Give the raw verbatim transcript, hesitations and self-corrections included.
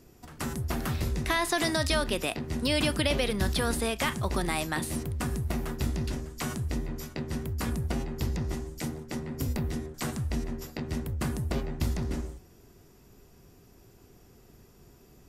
カーソルの上下で入力レベルの調整が行えます。